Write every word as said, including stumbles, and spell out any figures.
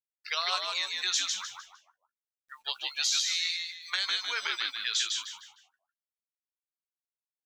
God in history. You're looking to see men and women in history.